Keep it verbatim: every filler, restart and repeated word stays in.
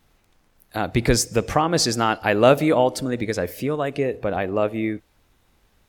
Uh, because the promise is not, I love you ultimately because I feel like it, but I love you